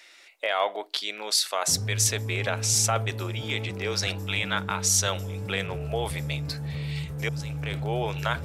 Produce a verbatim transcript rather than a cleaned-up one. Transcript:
É algo que nos faz perceber a sabedoria de Deus em plena ação, em pleno movimento. Deus empregou na